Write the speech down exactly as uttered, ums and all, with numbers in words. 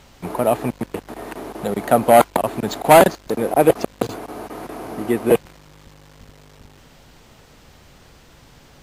Quite often, you know, we come past, often it's quiet, and at other times you get the